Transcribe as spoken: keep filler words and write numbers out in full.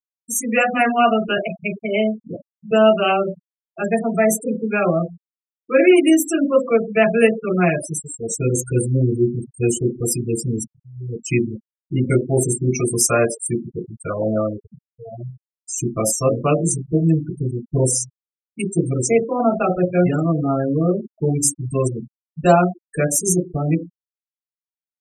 Ти си бях най-младата. Е-е-е. Да, да. Аз бях на двайсет три тогава. Първи единствен път, който бях лектор на ЕПС. Това ще разказваме на видите, защото това си десен очевидно. И какво се случва с сайта, които като цяло няма. Това това да запомним като въпрос. И те връзка. Е по-нататък. Яна Найла, комиксите дозни. Да. Как се запали